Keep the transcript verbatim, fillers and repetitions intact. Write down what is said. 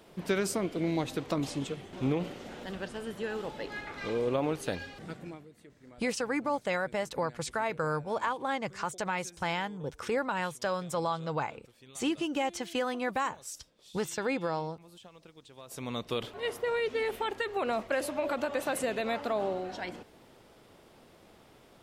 Interesant, nu mă așteptam, sincer. Nu? Aniversează Ziua Europei. La mulți ani. Your cerebral therapist or prescriber will outline a customized plan with clear milestones along the way, so you can get to feeling your best. With Cerebral, este o idee foarte bună. Presupun că toate stațiile de metrou